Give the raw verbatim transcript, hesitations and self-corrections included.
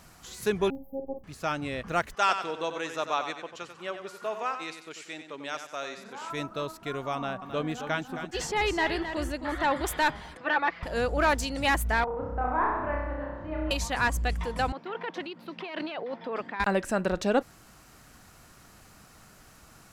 symboliczne pisanie traktatu o dobrej zabawie podczas Dnia Augustowa. Jest to święto miasta, jest to święto skierowane do mieszkańców. Dzisiaj na rynku Zygmunta Augusta w ramach urodzin miasta Augustowa wreszcie ten przyjemniejszy aspekt domu Turka, czyli cukiernię u Turka. Aleksandra Czerop.